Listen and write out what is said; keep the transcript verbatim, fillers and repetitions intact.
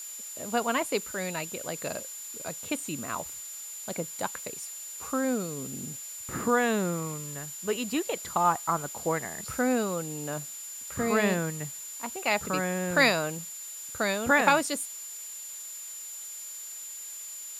But when I say prune, I get like a, a kissy mouth, like a duck face. Prune. Prune. But you do get taught on the corners. Prune. Prune. Prune. I think I have prune. to do prune. Prune. Prune. If I was just